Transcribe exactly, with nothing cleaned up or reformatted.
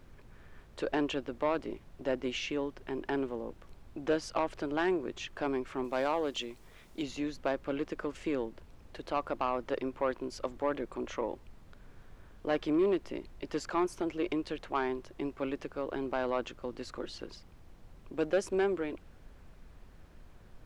to enter the body that they shield and envelope. Thus often language coming from biology is used by political field to talk about the importance of border control. Like immunity, it is constantly intertwined in political and biological discourses. But this membrane